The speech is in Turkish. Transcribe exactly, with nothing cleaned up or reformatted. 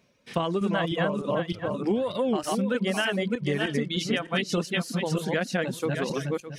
Falladın ha yani. Bu aslında genelde genelde bir iş yapmaya çalışması konusu gerçekten çok zor.